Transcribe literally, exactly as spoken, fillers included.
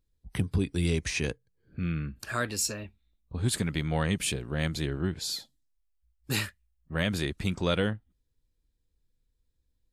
completely apeshit? Hmm. Hard to say. Well, who's going to be more apeshit, Ramsey or Roos? Ramsey, pink letter.